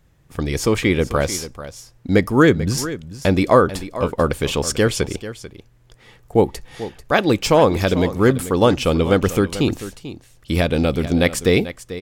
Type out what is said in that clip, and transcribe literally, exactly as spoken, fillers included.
From the Associated, Associated Press, Press McRibs, McRibs and the Art, and the art of Artificial, of artificial Scarcity. Scarcity. Quote, Quote, Bradley Chong Bradley had a McRib, McRib for lunch on November thirteenth. He had another he had the, next, another day, the next day,